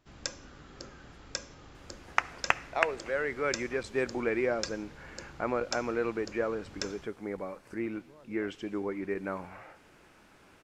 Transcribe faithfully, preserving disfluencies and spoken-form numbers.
That was very good. You just did Bulerías, and I'm a, I'm a little bit jealous because it took me about three years to do what you did now.